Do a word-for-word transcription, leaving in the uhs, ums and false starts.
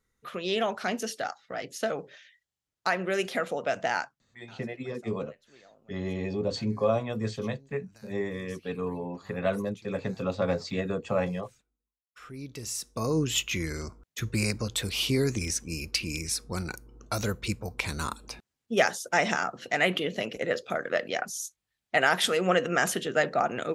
create all kinds of stuff, right? So I'm really careful about that. Ingeniería que bueno, eh, dura cinco años, diez semestres, eh, pero generalmente la gente lo saca en siete, ocho años. Predisposed you to be able to hear these E Ts when other people cannot. Yes, I have. And I do think it is part of it, yes. And actually, one of the messages I've gotten over